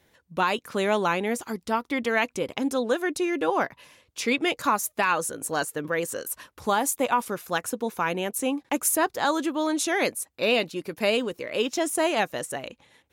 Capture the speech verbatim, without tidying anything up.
Byte Clear aligners are doctor-directed and delivered to your door. Treatment costs thousands less than braces. Plus, they offer flexible financing, accept eligible insurance, and you can pay with your H S A F S A.